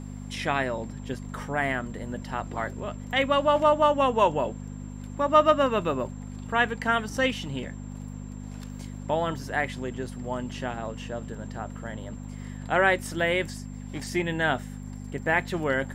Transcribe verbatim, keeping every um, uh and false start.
child just crammed in the top part. Whoa. Hey, whoa, whoa, whoa, whoa, whoa, whoa, whoa. Whoa, whoa, whoa, whoa, whoa, whoa, whoa. Private conversation here. Ball arms is actually just one child shoved in the top cranium. Alright, slaves. We've seen enough. Get back to work,